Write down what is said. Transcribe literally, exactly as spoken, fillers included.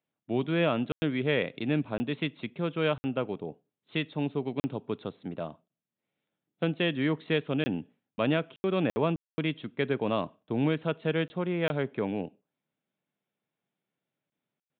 모두의 안전을 위해 이는 반드시 지켜줘야 한다고도 시 청소국은 덧붙였습니다. 현재 뉴욕시에서는 만약 키우던 애완동물이 죽게 되거나 동물 사체를 처리해야 할 경우